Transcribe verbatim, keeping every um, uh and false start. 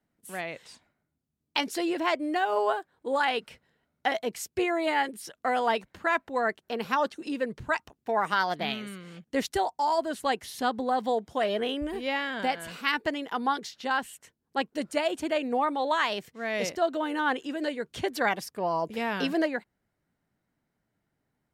Right. And so you've had no, like, uh, experience or, like, prep work in how to even prep for holidays. Mm. There's still all this, like, sub-level planning yeah. that's happening amongst just... Like, the day-to-day normal life right. is still going on, even though your kids are out of school. Yeah. Even though you're